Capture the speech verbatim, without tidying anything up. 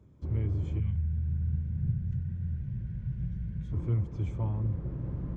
mäßig hier zu fünfzig fahren.